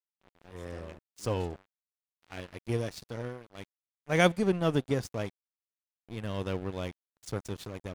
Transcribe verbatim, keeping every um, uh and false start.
Yeah. So I, I give that shit to her. Like, like I've given other gifts, like, you know, that were like expensive shit like that.